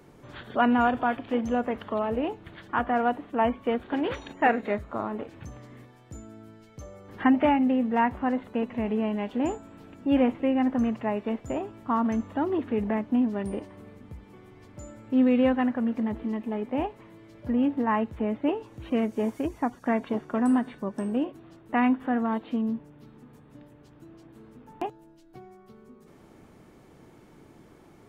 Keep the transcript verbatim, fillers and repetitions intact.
One hour పాటు ఫ్రిడ్జ్లో పెట్టుకోవాలి. ఆ తర్వాత స్లైస్ చేసుకుని సర్వ్ చేసుకోవాలి. అంతే అండి, బ్లాక్ ఫారెస్ట్ కేక్ రెడీ అయినట్లే. ఈ రెసిపీ కనుక మీరు ట్రై చేస్తే కామెంట్స్లో మీ ఫీడ్బ్యాక్ని ఇవ్వండి. ఈ వీడియో కనుక మీకు నచ్చినట్లయితే ప్లీజ్ లైక్ చేసి షేర్ చేసి సబ్స్క్రైబ్ చేసుకోవడం మర్చిపోకండి. Thanks for watching.